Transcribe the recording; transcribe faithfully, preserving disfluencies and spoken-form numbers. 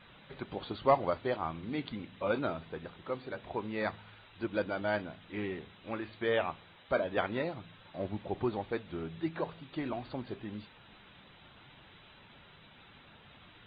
Pour ce soir, on va faire un making on, c'est-à-dire que comme c'est la première de Blablaman et on l'espère pas la dernière, on vous propose en fait de décortiquer l'ensemble de cette émission.